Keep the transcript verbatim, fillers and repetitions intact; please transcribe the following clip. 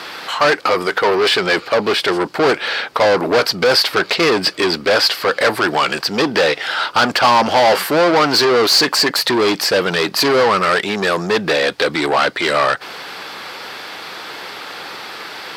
part of the coalition, they've published a report called What's Best for Kids is Best for Everyone. It's midday. I'm Tom Hall, four one zero, six six two, eight seven eight zero, and our email midday at W Y P R.